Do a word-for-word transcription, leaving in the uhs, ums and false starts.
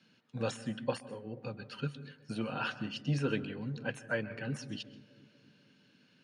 Was Südosteuropa betrifft, so erachte ich diese Region als einen ganz wichtigen.